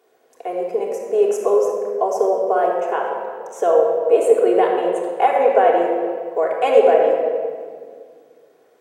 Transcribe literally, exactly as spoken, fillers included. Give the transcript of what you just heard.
And you can ex be exposed also by travel. So basically that means everybody or anybody